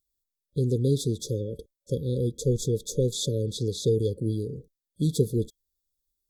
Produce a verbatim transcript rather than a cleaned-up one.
In the natal chart, there are a total of twelve signs in the zodiac wheel, each of which